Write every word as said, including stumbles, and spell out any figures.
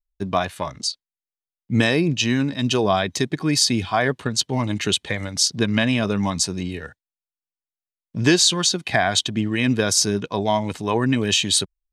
by funds. May, June, and July typically see higher principal and interest payments than many other months of the year. This source of cash to be reinvested along with lower new issue support